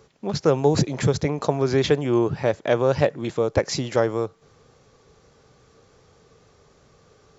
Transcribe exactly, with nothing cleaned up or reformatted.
What's the most interesting conversation you have ever had with a taxi driver?